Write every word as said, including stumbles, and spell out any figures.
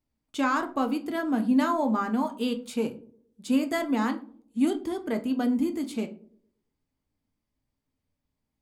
ચાર પવિત્ર મહિનાઓમાંનો એક છે, જે દરમિયાન યુદ્ધ પ્રતિબંધિત છે.